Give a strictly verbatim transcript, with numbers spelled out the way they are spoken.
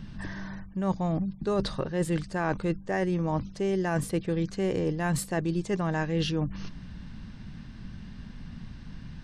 n'auront d'autres résultats que d'alimenter l'insécurité et l'instabilité dans la région.